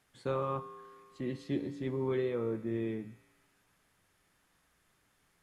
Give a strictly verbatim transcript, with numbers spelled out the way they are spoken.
Ça, si, si, si vous voulez euh, des,